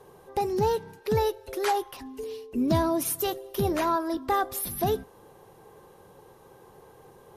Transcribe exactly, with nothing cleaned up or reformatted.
But lick, lick, lick, no sticky lollipops, fake